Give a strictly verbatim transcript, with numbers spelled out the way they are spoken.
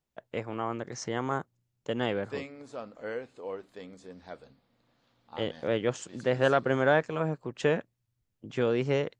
Es una banda que se llama The Neighborhood. Things on earth or things in heaven. Eh, Amen. ellos, Please desde la listen. primera vez que los escuché, yo dije,